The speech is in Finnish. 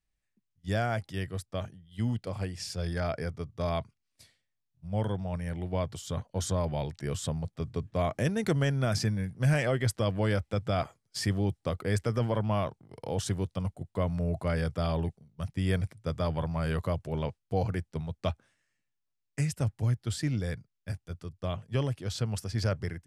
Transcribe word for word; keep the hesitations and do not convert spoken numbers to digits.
jääkiekosta Utahissa ja, ja tota, mormonien luvatussa osavaltiossa, mutta tota, ennen kuin mennään sinne, niin mehän ei oikeastaan voida tätä sivuuttaa. Ei tätä varmaan ole sivuttanut kukaan muukaan ja tää on ollut, mä tiedän, että tätä on varmaan joka puolella pohdittu, mutta ei sitä ole pohdittu silleen, että tota, jollakin olisi semmoista sisäpiirit